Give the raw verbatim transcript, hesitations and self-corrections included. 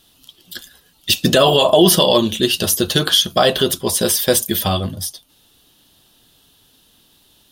Ich bedaure außerordentlich, dass der türkische Beitrittsprozess festgefahren ist.